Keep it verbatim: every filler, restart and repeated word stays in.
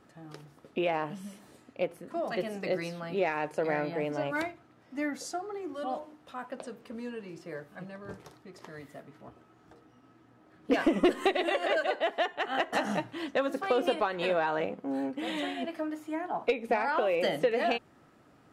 town. Yes. Mm-hmm. It's cool. Like it's, in the Green Lake. Yeah, it's around area. Green Lake. Is that right? There's so many little well, pockets of communities here. I've never experienced that before. Yeah. That was That's a close up on you, Allie. That's why you need to come to Seattle. Exactly. Instead of yeah.